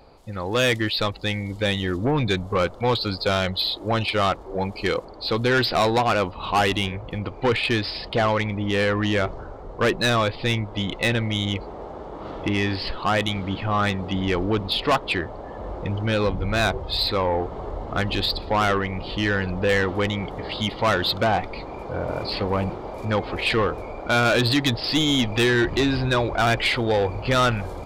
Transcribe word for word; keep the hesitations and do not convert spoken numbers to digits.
in a leg or something, then you're wounded, but most of the times one shot won't kill. So there's a lot of hiding in the bushes, scouting the area. Right now I think the enemy is hiding behind the uh, wooden structure in the middle of the map, so I'm just firing here and there, waiting if he fires back, uh, so I know for sure. Uh, as you can see, there is no actual gun